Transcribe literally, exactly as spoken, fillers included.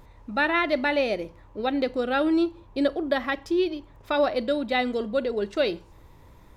barade balere wande ko rawni ina udda ha tiiɗi fawa e dow jaygol boɗewol coyi